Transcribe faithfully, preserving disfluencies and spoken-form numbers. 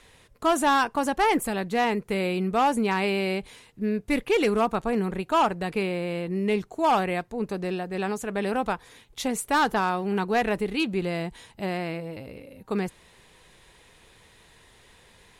Cosa, cosa pensa la gente in Bosnia e mh, perché l'Europa poi non ricorda che nel cuore appunto del, della nostra bella Europa c'è stata una guerra terribile eh, come